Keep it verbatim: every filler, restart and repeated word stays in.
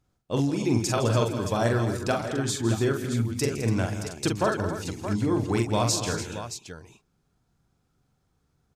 A leading telehealth provider with doctors who are there for you day and night to partner with you in your weight loss journey.